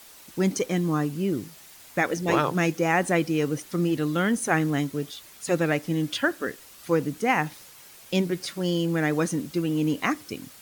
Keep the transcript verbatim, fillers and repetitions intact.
went to N Y U. That was my, wow. my dad's idea, was for me to learn sign language so that I can interpret for the deaf in between when I wasn't doing any acting.